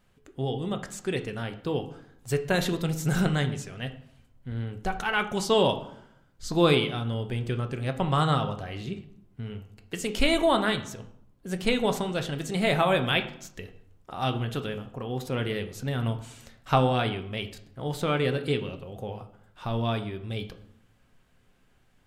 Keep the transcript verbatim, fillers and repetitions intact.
をうまく作れてないと絶対仕事につながらないんですよね。うん、だからこそすごいあの勉強になってるのがやっぱマナーは大事。うん、別に敬語はないんですよ。別に敬語は存在しない。別に Hey, how are you, mate? つって、あ、ごめん、ちょっと今これオーストラリア英語ですね。あの How are you, mate? オーストラリア英語だとこう How are you, mate?